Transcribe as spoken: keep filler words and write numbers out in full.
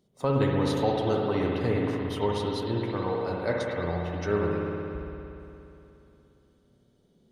Funding was ultimately obtained from sources internal and external to Germany.